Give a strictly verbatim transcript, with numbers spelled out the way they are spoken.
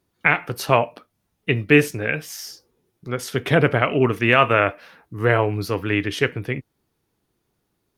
at the top in business, let's forget about all of the other realms of leadership and think